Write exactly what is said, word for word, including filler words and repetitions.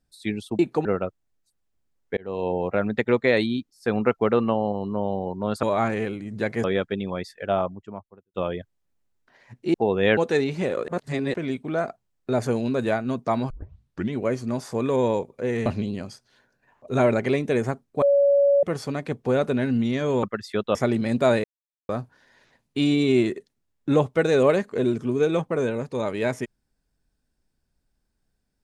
ir súper Y como ¿verdad? Pero realmente creo que ahí, según recuerdo, no, no, no desapareció a él, ya que todavía Pennywise, era mucho más fuerte todavía. y Poder, como te dije, en la película, la segunda ya notamos Pennywise no solo eh, los niños. La verdad que le interesa cualquier persona que pueda tener miedo, apareció toda. se alimenta de, ¿verdad? Y los perdedores, el club de los perdedores todavía sí